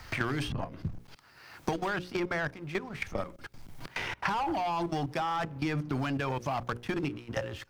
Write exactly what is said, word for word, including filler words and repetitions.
Jerusalem. But where's the American Jewish vote? How long will God give the window of opportunity that is